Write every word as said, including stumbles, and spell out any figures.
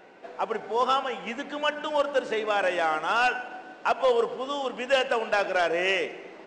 அப்படி போகாம இதுக்கு மட்டும் ஒருத்தர் செய்வாரையானால் அப்ப ஒரு புது ஒரு பிதத்தை உண்டாக்குறாரு.